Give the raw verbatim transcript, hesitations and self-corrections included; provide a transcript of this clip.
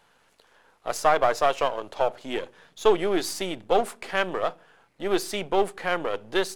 a side-by-side shot on top here. So you will see both camera, you will see both camera, this